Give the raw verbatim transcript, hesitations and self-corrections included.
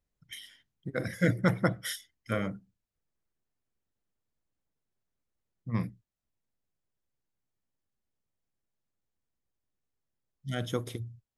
Tamam. Hı. Ha, çok iyi.